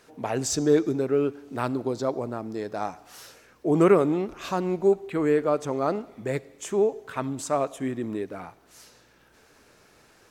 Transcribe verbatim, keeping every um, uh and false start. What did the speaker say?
말씀의 은혜를 나누고자 원합니다. 오늘은 한국 교회가 정한 맥주 감사 주일입니다.